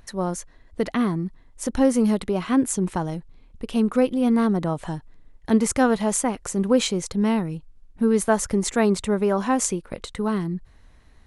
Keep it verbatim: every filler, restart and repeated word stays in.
was that Anne, supposing her to be a handsome fellow, became greatly enamoured of her, and discovered her sex and wishes to Mary, who was thus constrained to reveal her secret to Anne.